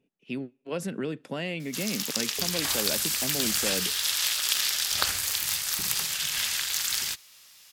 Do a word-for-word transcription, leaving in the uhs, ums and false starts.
he wasn't really playing a game. Like somebody said, I think Emily said,